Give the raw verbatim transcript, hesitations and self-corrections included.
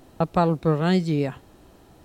Palpuraidia